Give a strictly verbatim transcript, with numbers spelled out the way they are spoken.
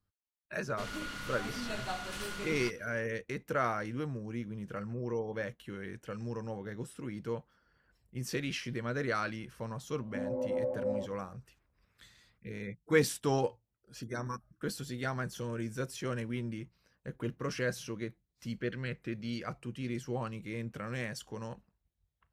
Esatto, bravissimo. E, eh, e tra i due muri, quindi tra il muro vecchio e tra il muro nuovo che hai costruito, inserisci dei materiali fonoassorbenti e termoisolanti. E questo si chiama, questo si chiama insonorizzazione, quindi è quel processo che ti permette di attutire i suoni che entrano e escono